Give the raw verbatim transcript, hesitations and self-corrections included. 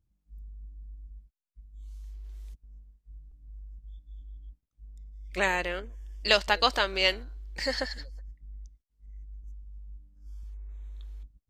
Claro. Los tacos también.